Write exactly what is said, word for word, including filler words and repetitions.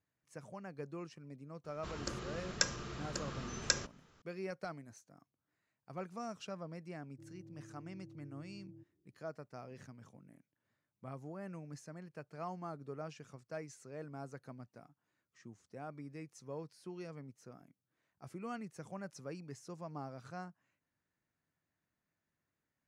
הניצחון הגדול של מדינות ערב על ישראל מאז ארבעים ושמונה. בראייתה מן הסתם. אבל כבר עכשיו המדיה המצרית מחממת מנועים לקראת התאריך המכונן. בעבורנו הוא מסמל את הטראומה הגדולה שחוותה ישראל מאז הקמתה, שהופתעה בידי צבאות סוריה ומצרים. אפילו הניצחון הצבאי בסוף המערכה